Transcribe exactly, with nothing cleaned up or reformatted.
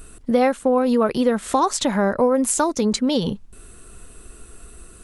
Therefore, you are either false to her or insulting to me.